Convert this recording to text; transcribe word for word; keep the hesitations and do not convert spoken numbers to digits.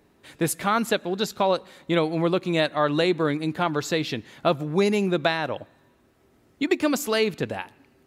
This concept, we'll just call it, you know, when we're looking at our labor in, in conversation, of winning the battle. You become a slave to that.